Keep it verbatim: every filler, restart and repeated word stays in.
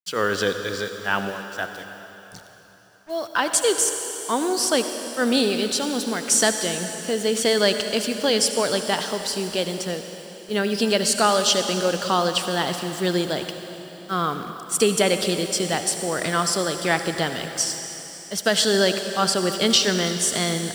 or is it is it now more accepting? Well, I'd say it's almost like, for me, it's almost more accepting, because they say, like, if you play a sport, like, that helps you get into, you know, you can get a scholarship and go to college for that if you really, like, um, stay dedicated to that sport, and also, like, your academics. Especially, like, also with instruments and